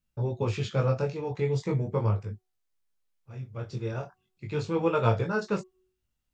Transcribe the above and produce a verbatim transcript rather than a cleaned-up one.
तो वो कोशिश कर रहा था कि वो केक उसके मुंह पे मार दे। भाई बच गया, क्योंकि उसमें वो लगाते हैं ना आजकल,